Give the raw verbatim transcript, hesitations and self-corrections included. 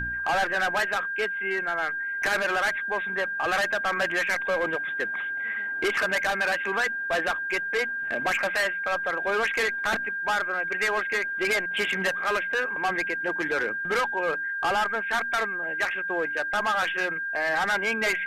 Алар жана байжак кетсин, анан камералар ачык болсун деп, алар айтат, андай деле шарт койгон жокпуз деп. Эч кандай камера ачылбайт, байжак кетпейт. Башка саясий талаптарды койбош керек, тартип бардыгы бирдей болуш керек деген чечимде калышты мамлекеттин өкүлдөрү. Бирок алардын шарттарын жакшыртуу боюнча тамак ашын, анан эң негизги